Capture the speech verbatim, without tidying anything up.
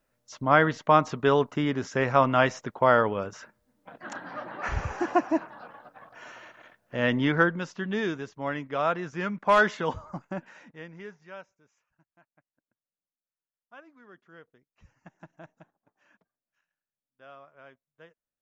It's my responsibility to say how nice the choir was. And you heard Mister New this morning. God is impartial in His justice. I think we were terrific. No, I, they,